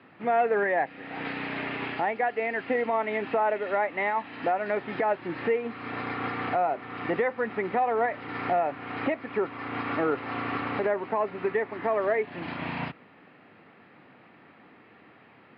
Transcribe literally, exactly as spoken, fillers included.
My other reactor. I ain't got the inner tube on the inside of it right now, but I don't know if you guys can see uh, the difference in color, uh, temperature, or whatever causes the different coloration.